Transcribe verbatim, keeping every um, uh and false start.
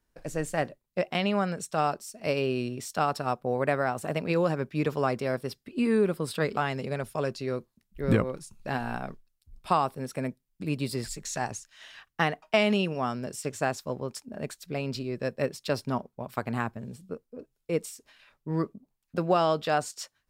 As I said, anyone that starts a startup or whatever else, I think we all have a beautiful idea of this beautiful straight line that you're going to follow to your, your yep. uh, path, and it's going to lead you to success. And anyone that's successful will t- explain to you that it's just not what fucking happens. It's the world just